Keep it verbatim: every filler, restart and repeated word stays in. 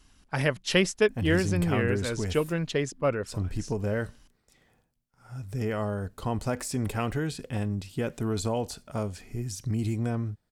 I have chased it and years and years as children chase butterflies. Some people there. Uh, they are complex encounters, and yet the result of his meeting them